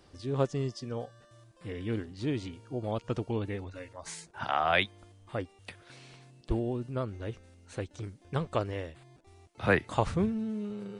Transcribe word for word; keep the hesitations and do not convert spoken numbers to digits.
じゅうはちにちの、えー、夜じゅうじを回ったところでございます。はーい。はい。どうなんだい最近。なんかね、はい。花粉